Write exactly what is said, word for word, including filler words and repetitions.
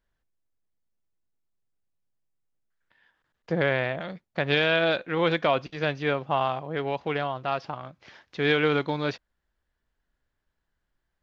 对，感觉如果是搞计算机的话，微博互联网大厂九九六的工作